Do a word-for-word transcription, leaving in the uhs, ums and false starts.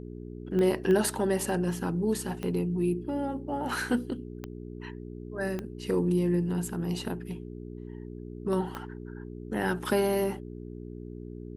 Mais lorsqu'on met ça dans sa bouche, ça fait des bruits. Pom, pom. Ouais, j'ai oublié le nom, ça m'a échappé. Bon, mais après,